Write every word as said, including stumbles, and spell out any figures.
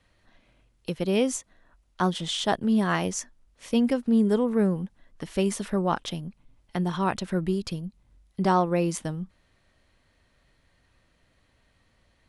If it is, I'll just shut me eyes, think of me little Roon, the face of her watching, and the heart of her beating, and I'll raise them.